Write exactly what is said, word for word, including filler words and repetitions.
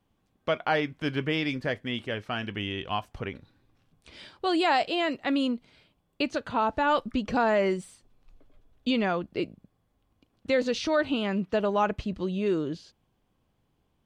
But I the debating technique I find to be off-putting. Well, yeah, and, I mean, it's a cop-out because, you know, it, there's a shorthand that a lot of people use